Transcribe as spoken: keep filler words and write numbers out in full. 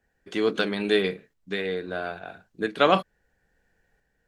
Objetivo también de, de la, del trabajo.